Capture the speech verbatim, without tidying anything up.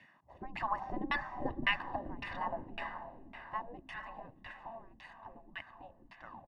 Sprinkle with cinnamon, nutmeg, or celery. Then mix with a yolk to form on the wet meat.